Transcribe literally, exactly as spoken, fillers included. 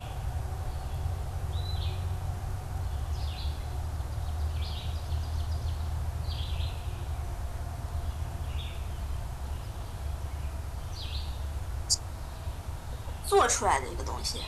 做出来的一个东西。